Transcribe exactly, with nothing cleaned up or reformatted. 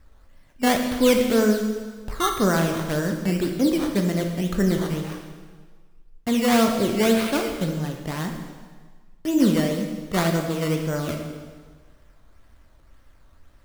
that would both pauperize her and be indiscriminate and pernicious. And well, it was something like that. Anyway, bridled the little girl,